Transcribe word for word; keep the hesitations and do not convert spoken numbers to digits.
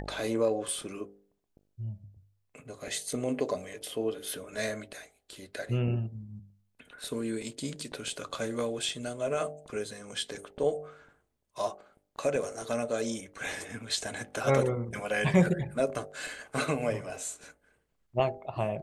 対話をする。うん。だから質問とかもそうですよね、みたいに聞いたうり、ん。そういう生き生きとした会話をしながらプレゼンをしていくと、あ、彼はなかなかいいプレゼンをしたねってう後で言ってん。もらえるんじゃないかなと思います。なんか、はい。